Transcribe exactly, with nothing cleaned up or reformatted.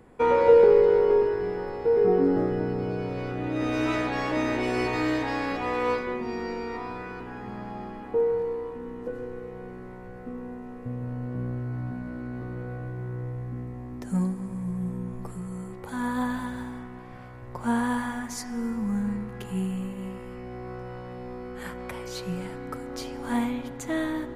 수원길 아카시아 꽃이 활짝